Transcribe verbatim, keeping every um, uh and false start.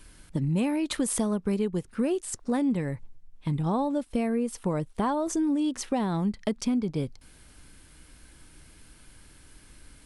The marriage was celebrated with great splendor, and all the fairies for a thousand leagues round attended it.